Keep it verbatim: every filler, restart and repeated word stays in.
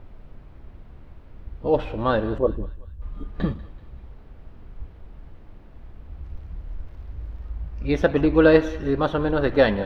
Oh, su madre, qué fuerte. ¿Y esa película es eh, más o menos de qué año?